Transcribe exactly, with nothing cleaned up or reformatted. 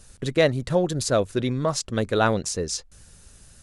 But again, he told himself that he must make allowances.